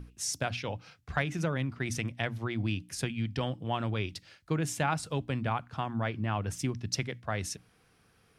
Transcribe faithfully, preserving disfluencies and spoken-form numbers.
special. Prices are increasing every week, so you don't want to wait. Go to S A S open dot com right now to see what the ticket price is.